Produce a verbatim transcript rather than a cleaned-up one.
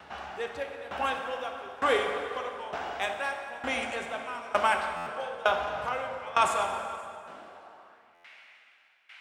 They've taken their points rolled up to three, and that for me is the man of the match.